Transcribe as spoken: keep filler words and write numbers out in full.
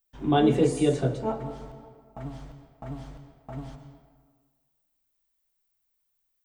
manifestiert hat. Ja.